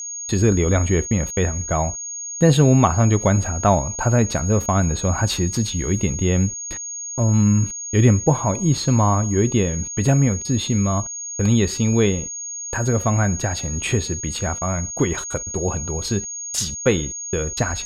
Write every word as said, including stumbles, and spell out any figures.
其实这个流量就会变得非常高。但是我马上就观察到他在讲这个方案的时候，他其实自己有一点点嗯，有点不好意思吗？有一点比较没有自信吗？可能也是因为他这个方案价钱确实比其他方案贵很多很多，是几倍的价钱